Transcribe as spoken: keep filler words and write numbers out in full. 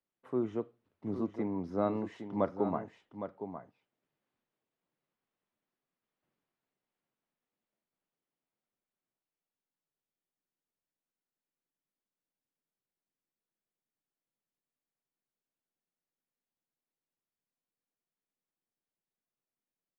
Foi o jogo que nos últimos anos te marcou mais? Te marcou mais?